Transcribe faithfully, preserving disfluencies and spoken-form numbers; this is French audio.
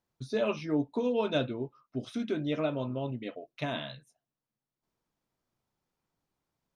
Sergio Coronado pour soutenir l'amendement numéro quinze.